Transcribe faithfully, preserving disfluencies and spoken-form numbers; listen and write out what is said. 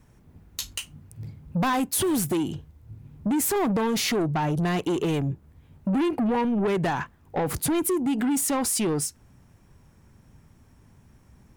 By Tuesday, the sun don show by nine a m bring warm weather of twenty degrees Celsius